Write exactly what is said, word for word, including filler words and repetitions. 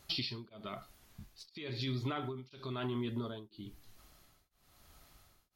ci się gada, stwierdził z nagłym przekonaniem jednoręki.